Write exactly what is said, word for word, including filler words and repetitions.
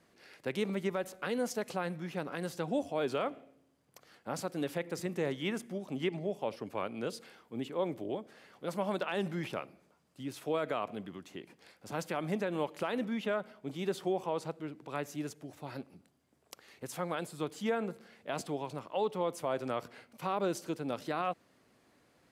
Da geben wir jeweils eines der kleinen Bücher an eines der Hochhäuser. Das hat den Effekt, dass hinterher jedes Buch in jedem Hochhaus schon vorhanden ist und nicht irgendwo. Und das machen wir mit allen Büchern, die es vorher gab in der Bibliothek. Das heißt, wir haben hinterher nur noch kleine Bücher und jedes Hochhaus hat bereits jedes Buch vorhanden. Jetzt fangen wir an zu sortieren. Erste Hochhaus nach Autor, zweite nach Farbe, das dritte nach Jahr.